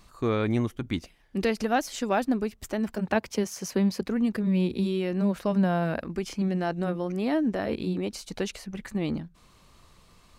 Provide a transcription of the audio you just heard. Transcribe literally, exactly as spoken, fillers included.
не наступить. Ну, то есть для вас еще важно быть постоянно в контакте со своими сотрудниками и, ну, условно, быть с ними на одной волне, да, и иметь эти точки соприкосновения.